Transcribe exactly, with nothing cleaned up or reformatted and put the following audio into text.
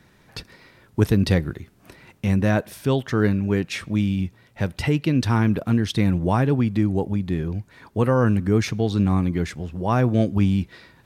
with integrity. And that filter in which we have taken time to understand, why do we do what we do? What are our negotiables and non-negotiables? Why won't we